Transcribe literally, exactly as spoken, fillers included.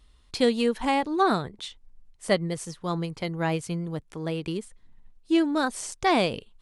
till you've had lunch," said Missus Wilmington, rising with the ladies. "You must stay.